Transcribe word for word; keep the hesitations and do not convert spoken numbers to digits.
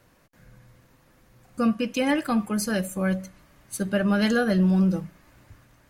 Compitió en el concurso de Ford "Supermodelo del Mundo".